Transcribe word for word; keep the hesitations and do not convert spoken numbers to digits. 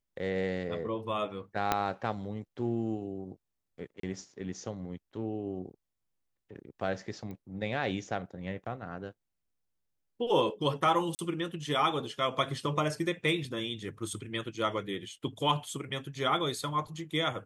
É provável. Tá, tá muito. Eles, eles são muito. Parece que eles são muito nem aí, sabe? Não estão nem aí pra nada. Pô, cortaram o suprimento de água dos caras. O Paquistão parece que depende da Índia pro suprimento de água deles. Tu corta o suprimento de água, isso é um ato de guerra.